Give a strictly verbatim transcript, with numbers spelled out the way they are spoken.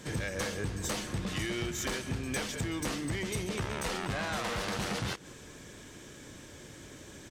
as you sit next to me now.